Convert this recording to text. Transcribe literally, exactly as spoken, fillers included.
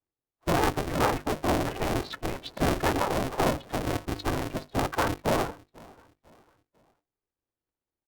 However, delightful phone screech still got my own post to make the scientists to account for.